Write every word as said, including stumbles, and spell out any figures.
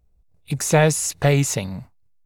excess spacing